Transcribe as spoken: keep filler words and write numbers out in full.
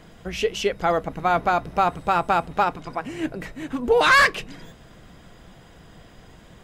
Shit, shit, power, power, power, power, power, power, power, power, power, power, Black!